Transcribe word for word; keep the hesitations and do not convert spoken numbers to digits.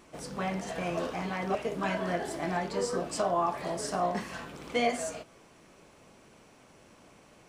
It's Wednesday, and I look at my lips, and I just look so awful. So this